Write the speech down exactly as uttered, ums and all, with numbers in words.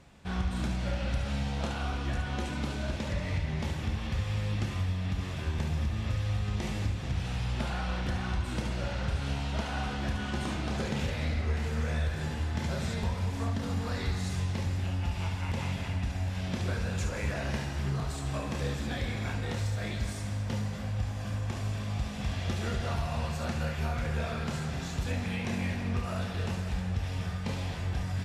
Corridors, stinking in blood.